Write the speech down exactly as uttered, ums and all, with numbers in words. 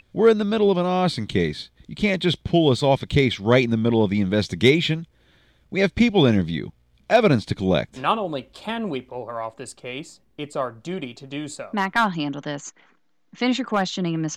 We're in the middle of an arson case. You can't just pull us off a case right in the middle of the investigation. We have people to interview, evidence to collect. Not only can we pull her off this case, it's our duty to do so. Mac, I'll handle this. Finish your questioning and Miss